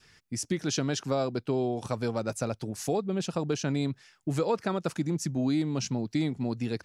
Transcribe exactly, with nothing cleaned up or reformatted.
הספיק לשמש כבר בתור חבר ועדת סל התרופות במשך הרבה שנים, ובעוד כמה תפקידים ציבוריים משמעותיים, כמו דירקטור